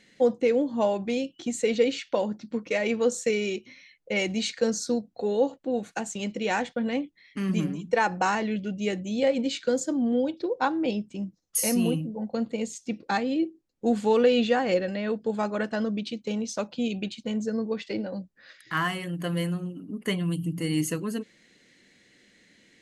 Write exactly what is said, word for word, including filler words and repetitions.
ter um hobby que seja esporte, porque aí você é, descansa o corpo, assim, entre aspas, né? De, de Uhum. trabalhos do dia a dia e descansa muito a mente. É muito Sim. bom quando tem esse tipo. Aí o vôlei já era, né? O povo agora tá no beach tennis, só que beach tennis eu não gostei, não. Ah, eu também não, não tenho muito interesse. Alguns